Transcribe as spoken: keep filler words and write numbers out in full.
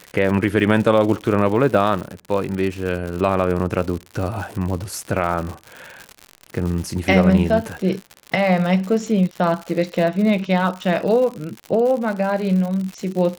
che è un riferimento alla cultura napoletana, e poi invece là l'avevano tradotta in modo strano, che non Eh, significava ma niente. infatti, eh, ma è così infatti, perché alla fine che ha, cioè, o, o magari non si può